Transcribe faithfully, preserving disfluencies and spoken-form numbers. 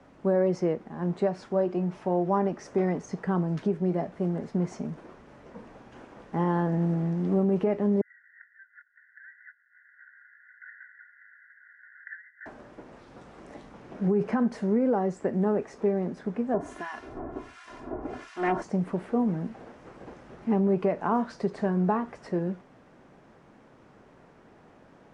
Where is it? I'm just waiting for one experience to come and give me that thing that's missing. And when we get on the we come to realize that no experience will give us that lasting fulfillment. And we get asked to turn back to